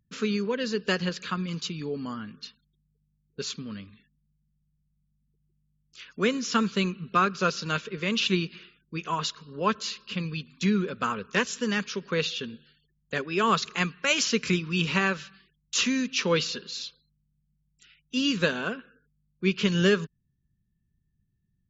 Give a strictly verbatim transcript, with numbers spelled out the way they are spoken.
For you, what is it that has come into your mind this morning? When something bugs us enough, eventually we ask, what can we do about it? That's the natural question that we ask. And basically, we have two choices. Either we can live